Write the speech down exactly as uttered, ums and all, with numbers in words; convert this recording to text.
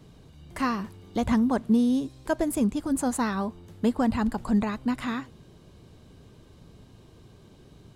ค่ะและทั้งหมดนี้ก็เป็นสิ่งที่คุณสาวๆไม่ควรทำกับคนรักนะคะ